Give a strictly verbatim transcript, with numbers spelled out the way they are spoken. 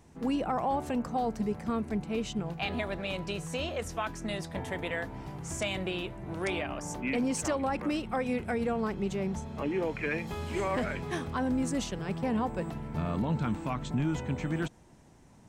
We are often called to be confrontational. And here with me in D C is Fox News contributor Sandy Rios. You and you still like me, or you or you don't like me, James? Are you okay? You all right? I'm a musician. I can't help it. Uh, longtime Fox News contributor